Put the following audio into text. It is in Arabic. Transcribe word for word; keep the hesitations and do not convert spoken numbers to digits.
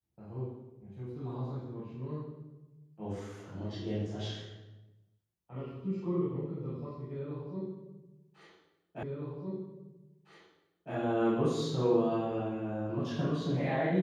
أهو، يعني شُفت اللي حصل في برشلونة؟ أوف، كان ماتش جامد فشخ. أنا ما شفتوش كله، ممكن تلخص لي كده إيه اللي حصل؟ كده إيه اللي حصل؟ آآ بُص، هو الماتش كان نُص نهائي عادي.